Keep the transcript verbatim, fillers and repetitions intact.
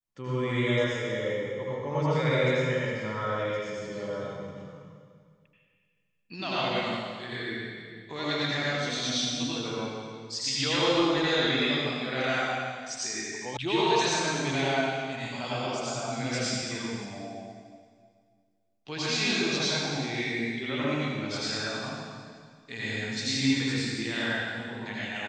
¿Tú dirías que, cómo, cómo se quedaría ese personaje si se hiciera realmente? No, bueno, eh, obviamente cada persona es un mundo, pero si yo lo hubiera vivido cuando yo era, este, joven, yo en ese momento me hubiera enojado bastante, me hubiera sentido como, pues sí, o sea, como que violaron mi privacidad, ¿no? Eh, sí me sentiría un poco engañado.